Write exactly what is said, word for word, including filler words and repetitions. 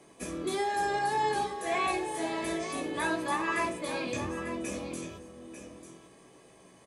New faces, she knows the high stakes.